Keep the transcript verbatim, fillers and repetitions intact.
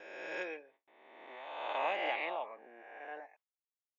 เอออยากให้หลอกกว่ากูนั่นแหละ